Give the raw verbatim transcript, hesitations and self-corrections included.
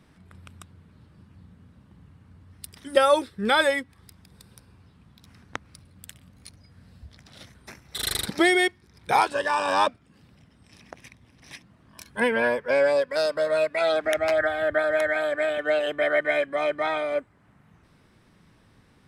No, nothing. Beep beep. That's a got up.